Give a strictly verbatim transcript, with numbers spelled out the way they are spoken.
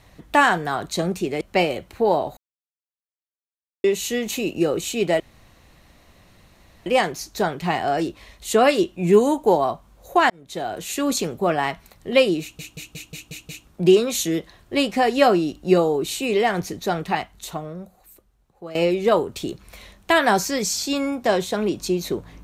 大脑整体的被迫失去有序的量子状态而已。所以如果患者苏醒过来，立临时立刻又以有序量子状态重回肉体。大脑是新的生理基础，